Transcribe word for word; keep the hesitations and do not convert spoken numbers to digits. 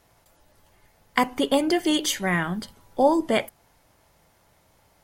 At the end of each round, all bets